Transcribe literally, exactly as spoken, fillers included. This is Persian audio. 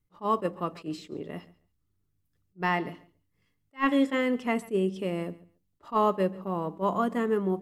پا به پا پیش میره. بله، دقیقاً کسی که پا به پا با آدم